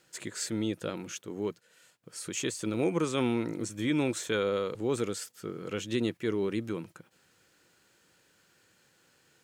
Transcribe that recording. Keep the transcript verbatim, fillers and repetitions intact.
СМИ, там, что вот существенным образом сдвинулся возраст рождения первого ребенка.